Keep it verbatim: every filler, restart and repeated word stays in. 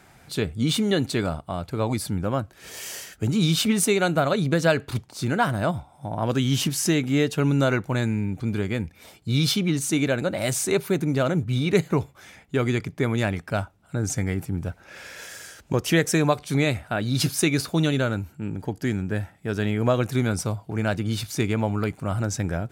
이십 년째가 아, 돼가고 있습니다만 왠지 이십일 세기라는 단어가 입에 잘 붙지는 않아요. 어, 아마도 이십 세기의 젊은 날을 보낸 분들에겐 이십일 세기라는 건 에스에프에 등장하는 미래로 여겨졌기 때문이 아닐까 하는 생각이 듭니다. 뭐 티렉스의 음악 중에 아, 이십 세기 소년이라는 음, 곡도 있는데 여전히 음악을 들으면서 우리는 아직 이십 세기에 머물러 있구나 하는 생각